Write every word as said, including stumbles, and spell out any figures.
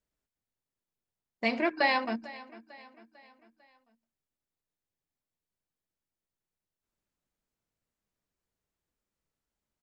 Sem problema.